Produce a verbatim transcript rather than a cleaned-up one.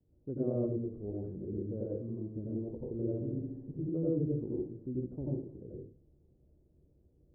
regarding the proportion of the general population, it is very difficult to speak confidently.